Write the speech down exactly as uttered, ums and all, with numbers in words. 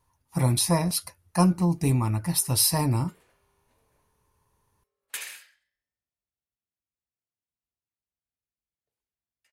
Francesc canta el tema en aquesta escena